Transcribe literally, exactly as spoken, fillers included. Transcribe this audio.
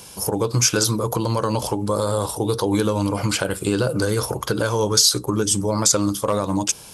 خروجات مش لازم بقى كل مرة نخرج بقى خروجة طويلة ونروح مش عارف ايه، لا ده هي خروجة القهوة بس، كل اسبوع مثلا نتفرج على ماتش